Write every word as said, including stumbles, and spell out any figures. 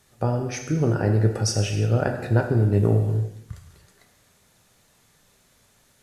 Bahn spüren einige Passagiere ein Knacken in den Ohren.